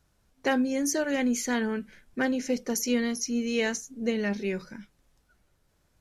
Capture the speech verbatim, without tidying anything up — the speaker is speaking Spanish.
También se organizaron manifestaciones y días de La Rioja.